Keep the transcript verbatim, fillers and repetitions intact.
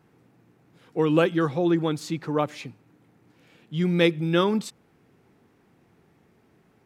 or let your Holy One see corruption. You make known